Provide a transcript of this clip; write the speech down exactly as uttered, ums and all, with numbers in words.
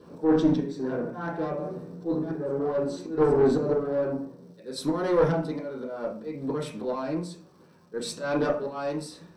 Unfortunately, Jason had a backup, pulled the pin out of one, slid over his other one. And this morning we're hunting out of the big bush blinds. They're stand-up blinds.